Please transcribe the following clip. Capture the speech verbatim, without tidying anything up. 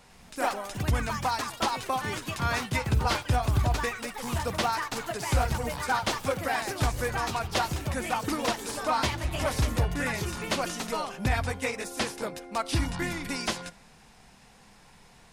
When them bodies pop up, I ain't getting locked up. My Bentley cruise the block with the sunroof top. Foot rats jumping on my job, cause I blew up the spot. Crushing your bins, crushing your navigator system. My Q B Ps